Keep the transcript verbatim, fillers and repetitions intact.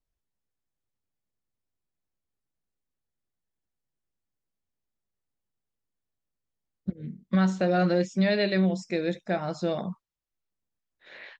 Mm. Ma stai parlando del Signore delle Mosche per caso?